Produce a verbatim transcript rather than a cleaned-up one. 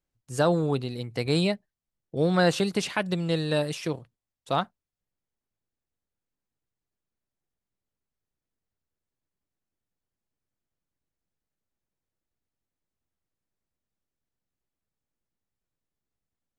تزود الانتاجيه وما شلتش حد من ال- الشغل، صح؟